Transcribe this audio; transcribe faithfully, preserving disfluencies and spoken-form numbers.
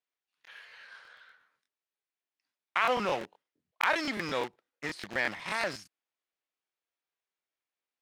I don't know. I didn't even know Instagram has